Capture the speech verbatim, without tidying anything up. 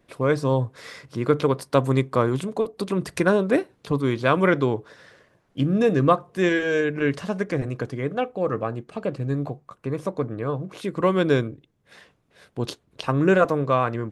좋아해서 이것저것 듣다 보니까 요즘 것도 좀 듣긴 하는데 저도 이제 아무래도 있는 음악들을 찾아 듣게 되니까 되게 옛날 거를 많이 파게 되는 것 같긴 했었거든요. 혹시 그러면은 뭐 장르라던가 아니면